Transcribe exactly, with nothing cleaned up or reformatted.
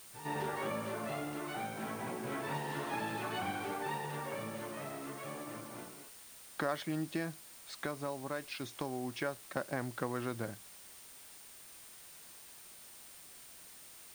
«Кашляните», — сказал врач шестого участка эм ка вэ жэ дэ.